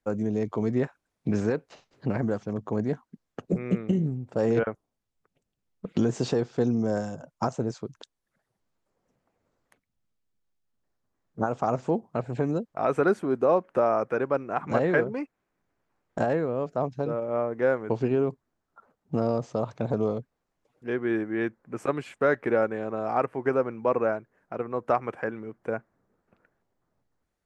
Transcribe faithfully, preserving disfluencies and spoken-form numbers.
دي من اللي هي الكوميديا بالذات. انا بحب الافلام الكوميديا. امم فايه، جامد. لسه شايف فيلم آه، عسل اسود. عارف عارفه عارف الفيلم ده؟ عسل اسود، اه بتاع تقريبا احمد ايوه حلمي. ايوه، هو بتاع ده حلو. جامد. هو في غيره؟ لا الصراحه كان حلو قوي. ليه بي... بي... بس انا مش فاكر يعني، انا عارفه كده من بره يعني، عارف ان هو بتاع احمد حلمي وبتاع.